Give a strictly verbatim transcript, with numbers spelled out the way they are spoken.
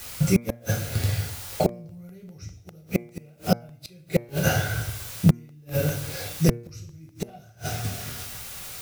continueremo sicuramente alla ricerca del, delle possibilità